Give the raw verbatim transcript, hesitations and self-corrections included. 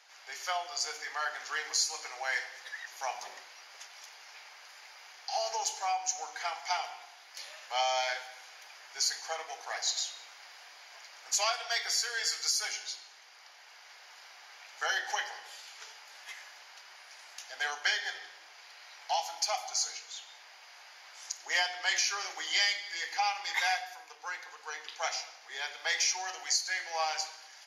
They felt as if the American dream was slipping away from them. All those problems were compounded by this incredible crisis. And so I had to make a series of decisions very quickly. And they were big and often tough decisions. We had to make sure that we yanked the economy back from the brink of a Great Depression. We had to make sure that we stabilized